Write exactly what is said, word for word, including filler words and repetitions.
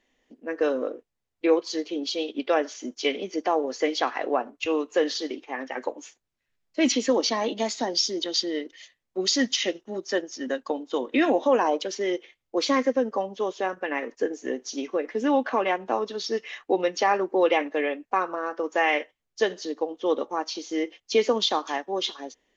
那个留职停薪一段时间，一直到我生小孩完就正式离开那家公司。所以其实我现在应该算是就是不是全部正职的工作，因为我后来就是我现在这份工作虽然本来有正职的机会，可是我考量到就是我们家如果两个人爸妈都在正职工作的话，其实接送小孩或小孩